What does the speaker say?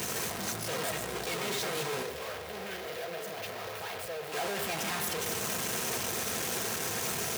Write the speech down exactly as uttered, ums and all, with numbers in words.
So that's initially the mm-hmm. It makes it much more modified. So the other fantastic